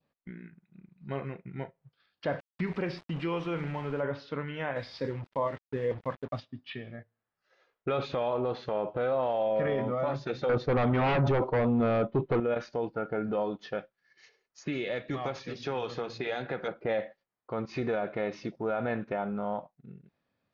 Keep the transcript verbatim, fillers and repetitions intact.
mm, mo- no- mo- cioè più prestigioso nel mondo della gastronomia è essere un forte, un forte pasticcere. Lo so, lo so, però Credo, eh. forse so- sono a mio agio con eh, tutto il resto oltre che il dolce. Sì, è più No, sì, prestigioso, sì, assolutamente. anche perché considera che sicuramente hanno